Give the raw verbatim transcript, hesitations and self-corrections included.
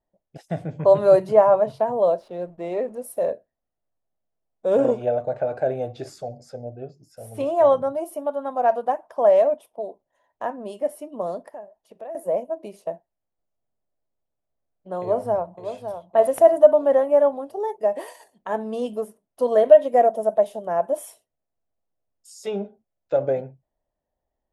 Como eu odiava a Charlotte, meu Deus do céu. Ah, Ugh. e ela com aquela carinha de sonsa, meu Deus do céu, não Sim, ela gostava não. dando em cima do namorado da Cleo, tipo, amiga, se manca, te preserva, bicha. Não Eu gozava, não amava. gozava. Mas as séries da Boomerang eram muito legais. Amigos, tu lembra de Garotas Apaixonadas? Sim, também.